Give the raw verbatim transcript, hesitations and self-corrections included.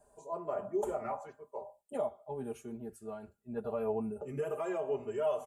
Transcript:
Aus Online. Julian, herzlich willkommen. Ja, auch wieder schön hier zu sein in der Dreierrunde. In der Dreierrunde, ja.